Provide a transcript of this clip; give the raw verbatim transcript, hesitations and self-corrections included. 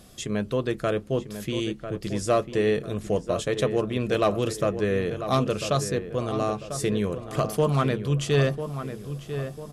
și metode care pot fi utilizate în fotbal. Și aici vorbim de la vârsta de under șase până la senior. Platforma ne duce